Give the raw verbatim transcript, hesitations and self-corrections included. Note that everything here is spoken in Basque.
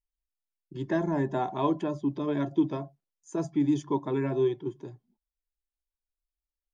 Gitarra eta ahotsa zutabe hartuta, zazpi disko kaleratu dituzte.